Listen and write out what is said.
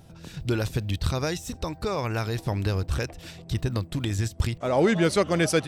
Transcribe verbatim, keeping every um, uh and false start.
de la fête du travail, c'est encore la réforme des retraites qui était dans tous les esprits. Alors oui, bien sûr qu'on est